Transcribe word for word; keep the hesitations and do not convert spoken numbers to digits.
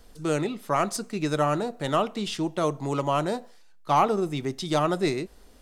மெல்பர்னில் பிரான்சுக்கு எதிரான penalty shoot out மூலமான காலிறுதி வெற்றியானது